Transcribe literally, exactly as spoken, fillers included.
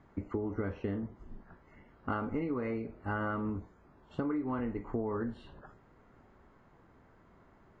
full dress in. Um, anyway, um, somebody wanted the chords.